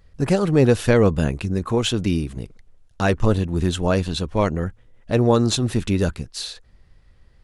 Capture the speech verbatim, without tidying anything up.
The Count made a faro bank in the course of the evening. I punted with his wife as a partner, and won some fifty ducats.